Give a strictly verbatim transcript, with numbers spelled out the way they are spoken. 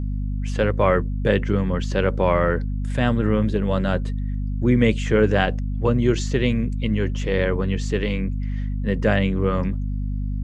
set up our bedroom or set up our family rooms and whatnot, we make sure that when you're sitting in your chair, when you're sitting in a dining room,